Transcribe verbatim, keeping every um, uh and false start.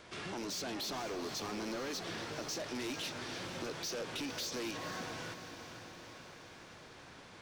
on the same side all the time, then there is a technique that uh, keeps the